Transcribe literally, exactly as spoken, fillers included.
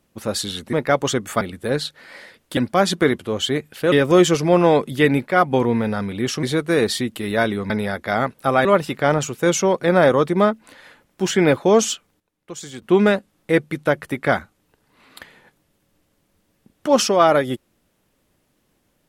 που θα συζητήσουμε κάπως επιφανειλητές και εν πάση περιπτώσει θέλω εδώ ίσως μόνο γενικά μπορούμε να μιλήσουμε. Είσαι εσύ και οι άλλοι ομανιακά, αλλά θέλω αρχικά να σου θέσω ένα ερώτημα που συνεχώς το συζητούμε επιτακτικά. Πόσο άραγε